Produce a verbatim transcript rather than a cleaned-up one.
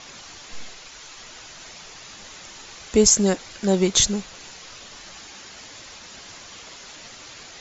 песня навечно